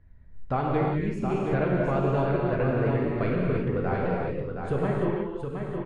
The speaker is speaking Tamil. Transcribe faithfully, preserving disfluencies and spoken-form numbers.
தாங்கள் தரவு பாதுகாப்பு தரநிலைகளை பயன்படுத்துவதாக Zomato